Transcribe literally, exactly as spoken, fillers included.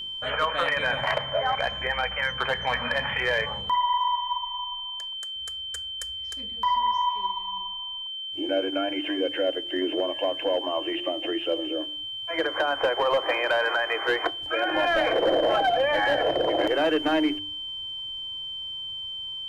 Like don't say that. God damn, I can't even protect my N C A. This video is so scary. United ninety-three, that traffic for you is one o'clock, twelve miles eastbound three seven zero. Negative contact, we're looking, United ninety-three. United ninety-three.